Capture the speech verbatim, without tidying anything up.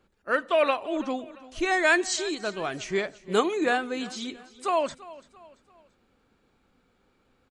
而到了欧洲，天然气的短缺、能源危机造成